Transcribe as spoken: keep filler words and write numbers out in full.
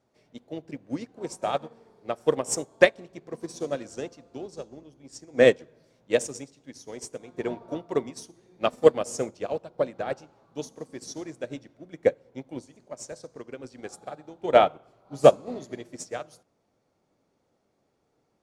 e contribuir com o Estado na formação técnica e profissionalizante dos alunos do ensino médio. E essas instituições também terão um compromisso na formação de alta qualidade dos professores da rede pública, inclusive com acesso a programas de mestrado e doutorado. Os alunos beneficiados